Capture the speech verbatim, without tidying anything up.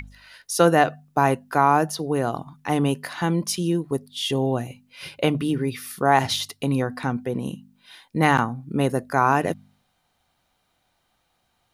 so that by God's will I may come to you with joy and be refreshed in your company. Now may the God of